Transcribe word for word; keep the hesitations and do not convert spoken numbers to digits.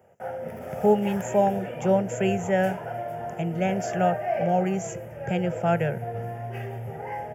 Ho Minfong, John Fraser, and Lancelot Maurice Pennefather.